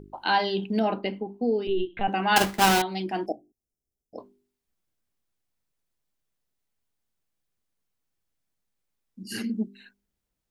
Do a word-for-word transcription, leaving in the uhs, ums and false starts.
al norte, Jujuy, Catamarca, me encantó.